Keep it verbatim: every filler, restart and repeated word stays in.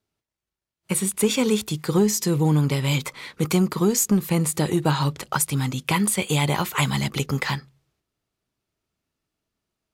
Es ist sicherlich die größte Wohnung der Welt, mit dem größten Fenster überhaupt, aus dem man die ganze Erde auf einmal erblicken kann.